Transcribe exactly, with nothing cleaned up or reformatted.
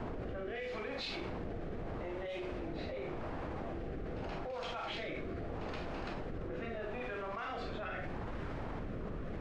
een revolutie in negentien zeventig. Oorzaak zeven. We vinden het nu de normaalste zaak